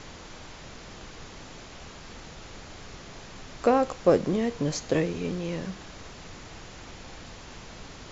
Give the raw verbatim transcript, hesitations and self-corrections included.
как поднять настроение